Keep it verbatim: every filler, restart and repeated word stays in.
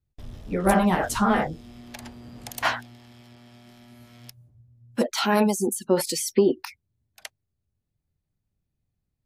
You're running out of time. But time isn't supposed to speak.